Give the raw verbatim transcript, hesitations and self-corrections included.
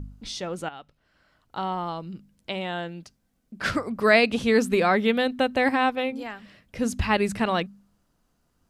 shows up. Um, and G- Greg hears the argument that they're having. Yeah. Because Patty's kind of like,